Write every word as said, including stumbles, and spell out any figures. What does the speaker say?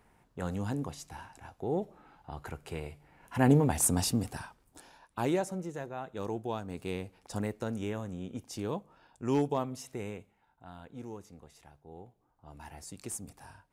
연유한 것이다 라고 그렇게 하나님은 말씀하십니다. 아히야 선지자가 여로보암에게 전했던 예언이 있지요. 르호보암 시대에 이루어진 것이라고 말할 수 있겠습니다.